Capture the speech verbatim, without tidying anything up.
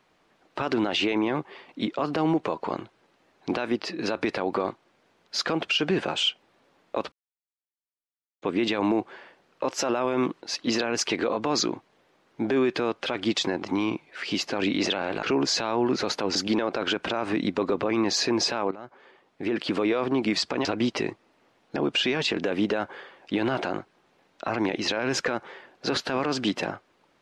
Padł na ziemię i oddał mu pokłon. Dawid zapytał go: skąd przybywasz? Odpowiedział mu: ocalałem z izraelskiego obozu. Były to tragiczne dni w historii Izraela. Król Saul został, zginął także prawy i bogobojny syn Saula, wielki wojownik i wspaniały zabity. Mały przyjaciel Dawida, Jonatan. Armia izraelska została rozbita.